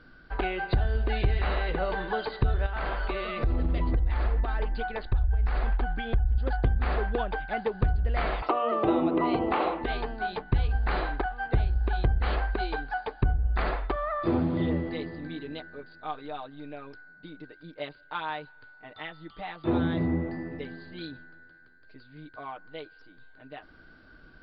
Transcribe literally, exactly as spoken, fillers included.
के चल दिए हम मुस्कुरा के nobody taking a spot when it comes to being futuristic. We the one and the rest of the last. Mama Daisy, Daisy, Daisy, Daisy, Daisy. Yeah, Daisy Media Networks, all of y'all, you know, D to the E S I. And as you pass by, they see, cause we are Daisy, and that's